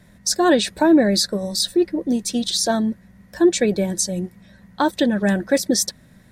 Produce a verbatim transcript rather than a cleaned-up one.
Scottish primary schools frequently teach some country dancing, often around Christmas time.